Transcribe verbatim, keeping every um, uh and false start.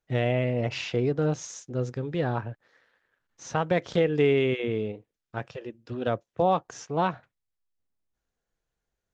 É, é cheio das, das gambiarra. Sabe aquele aquele Durapox lá?